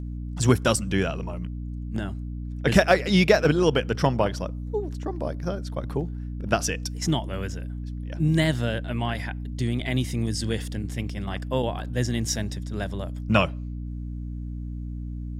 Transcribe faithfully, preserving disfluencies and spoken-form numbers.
Zwift doesn't do that at the moment. No. Okay, I, you get a little bit. The Tron bike's like, oh, the Tron bike, that's quite cool. But that's it. It's not though, is it? Yeah. Never am I ha- doing anything with Zwift and thinking like, oh, I, there's an incentive to level up. No.